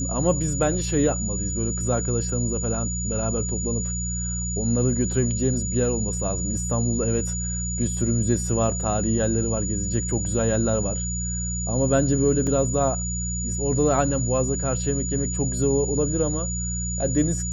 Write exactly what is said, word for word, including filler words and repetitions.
Ama biz bence şey yapmalıyız. Böyle kız arkadaşlarımızla falan beraber toplanıp onları götürebileceğimiz bir yer olması lazım. İstanbul'da evet bir sürü müzesi var, tarihi yerleri var, gezilecek çok güzel yerler var. Ama bence böyle biraz daha biz orada da annem Boğaz'da karşı yemek yemek çok güzel ol- olabilir ama ya deniz